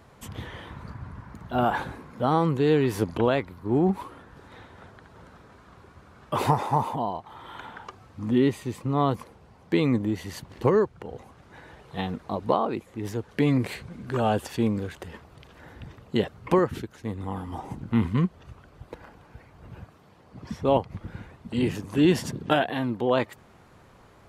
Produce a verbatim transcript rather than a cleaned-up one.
Uh, down there is a black goo. Oh, this is not pink, this is purple. And above it is a pink god fingertip. Yeah, perfectly normal. Mm-hmm. So, if this uh, and black